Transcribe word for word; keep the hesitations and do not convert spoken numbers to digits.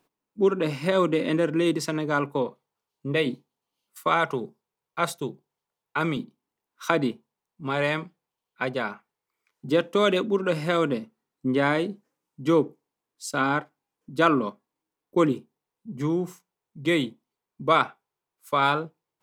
ɓurɗe hewde e nder leydi Senegal ko Ndey, Fatou, Astou, Ami, Khady, Marème, Adja. Jettoɗe ɓurɗe hewde Ndiaye, Diop, Sarr, Diallo, Koli, Diouf, Gueye, Ba, Fall,